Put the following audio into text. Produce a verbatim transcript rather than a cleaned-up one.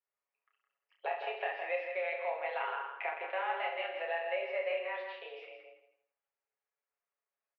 La città si descrive come la "capitale neozelandese dei narcisi".